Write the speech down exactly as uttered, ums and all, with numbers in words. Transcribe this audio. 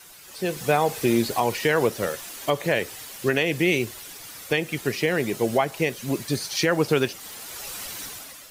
Tip Val, please. I'll share with her. Okay. Renee B., thank you for sharing it, but why can't you just share with her that